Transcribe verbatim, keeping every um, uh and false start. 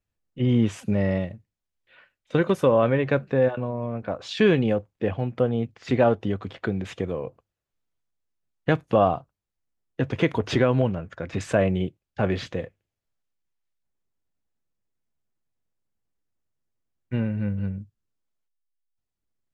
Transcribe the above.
いいっすね。それこそアメリカって、あの、なんか州によって本当に違うってよく聞くんですけど、やっぱ、やっぱ結構違うもんなんですか、実際に旅して。うんうんうん。